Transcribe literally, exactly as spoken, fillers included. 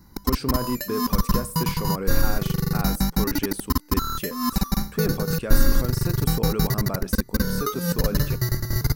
خوش اومدید به پادکست شماره هشت از پروژه سوخت جت. توی این پادکست میخوایم سه تا سوالو با هم بررسی کنیم. سه تا سوالی که